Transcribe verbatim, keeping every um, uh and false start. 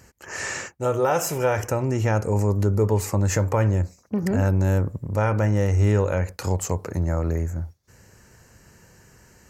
Nou, de laatste vraag dan, die gaat over de bubbels van de champagne. Mm-hmm. En uh, waar ben jij heel erg trots op in jouw leven?